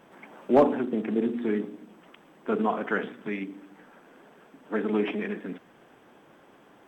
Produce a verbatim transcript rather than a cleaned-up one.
What has been committed to does not address the resolution in its entirety.